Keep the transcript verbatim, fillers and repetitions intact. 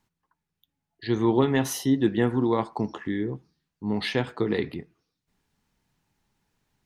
Je vous remercie de bien vouloir conclure, mon cher collègue.